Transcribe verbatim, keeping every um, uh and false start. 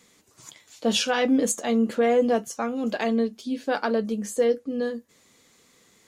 Das Schreiben ist ein quälender Zwang und eine tiefe, allerdings seltene